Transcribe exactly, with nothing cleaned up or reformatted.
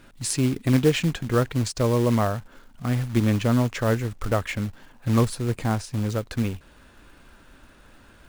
You see, in addition to directing Stella Lamar, I have been in general charge of production, and most of the casting is up to me.